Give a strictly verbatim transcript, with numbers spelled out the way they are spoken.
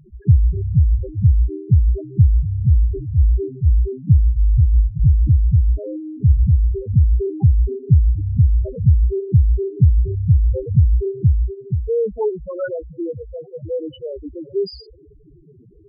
Because this